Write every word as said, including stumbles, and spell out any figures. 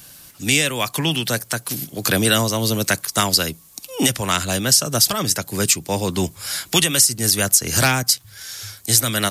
mieru a kľudu, tak, tak okrem iného samozrejme, tak naozaj neponáhľajme sa, dá spravíme si takú väčšiu pohodu. Budeme si dnes viacej hrať, neznamená